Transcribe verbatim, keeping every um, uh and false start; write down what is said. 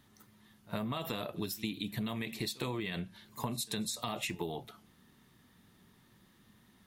Her mother was the economic historian Constance Archibald.